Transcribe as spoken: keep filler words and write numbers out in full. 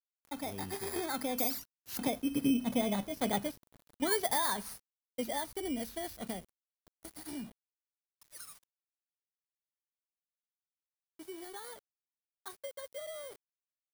Okay, okay, okay. Okay, okay, I got this, I got this. Where's Ash? Is Ash gonna miss this? Okay. Did you hear that? I think I did it!